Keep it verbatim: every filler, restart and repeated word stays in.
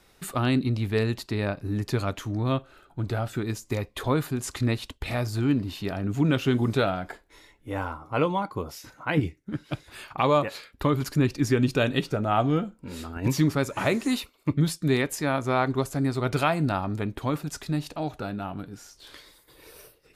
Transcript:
ein in die Welt der Literatur und dafür ist der Teufelsknecht persönlich hier. Einen wunderschönen guten Tag. Ja, hallo Markus. Hi. Aber ja. Teufelsknecht ist ja nicht dein echter Name. Nein. Beziehungsweise eigentlich müssten wir jetzt ja sagen, du hast dann ja sogar drei Namen, wenn Teufelsknecht auch dein Name ist.